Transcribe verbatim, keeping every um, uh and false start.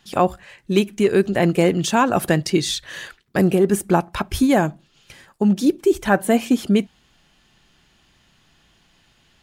Auch leg dir irgendeinen gelben Schal auf deinen Tisch, ein gelbes Blatt Papier. Umgib dich tatsächlich mit